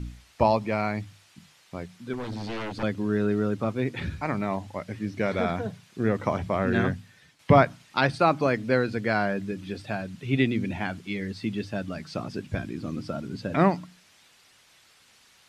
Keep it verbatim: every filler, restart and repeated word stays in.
bald guy. Like, was his ears like really, really puffy? I don't know if he's got a real cauliflower no. ear. But I stopped, like, there was a guy that just had, he didn't even have ears. He just had, like, sausage patties on the side of his head. I don't,